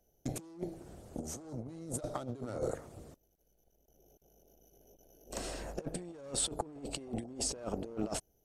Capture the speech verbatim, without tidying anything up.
vous mise en demeure. Et puis, euh, ce communiqué du ministère de la